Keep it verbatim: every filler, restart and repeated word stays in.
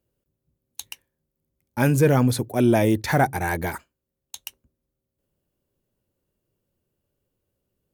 An zira musu ƙwallaye tara a raga.